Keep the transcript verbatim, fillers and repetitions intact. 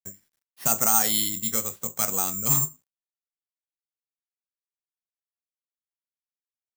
saprai di cosa sto parlando.